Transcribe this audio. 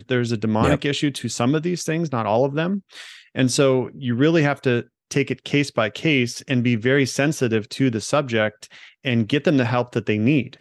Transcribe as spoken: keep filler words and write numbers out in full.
there's a demonic yep. issue to some of these things, not all of them. And so you really have to take it case by case and be very sensitive to the subject and get them the help that they need.